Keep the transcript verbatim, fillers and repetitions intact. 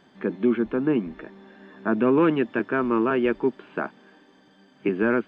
дуже тоненька, а долоня така мала, як у пса. І зараз